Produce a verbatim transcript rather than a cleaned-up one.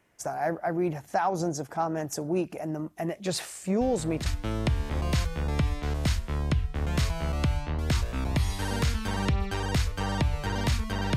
I, I read thousands of comments a week, and, the, and it just fuels me.